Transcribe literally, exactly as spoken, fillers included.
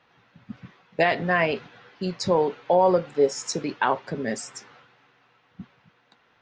That night he told all of this to the alchemist.